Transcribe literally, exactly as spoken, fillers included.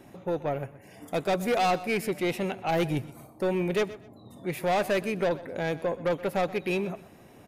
हो पा रहा है। और कभी आगे सिचुएशन आएगी तो मुझे विश्वास है कि डॉक्टर डॉक्टर साहब की टीम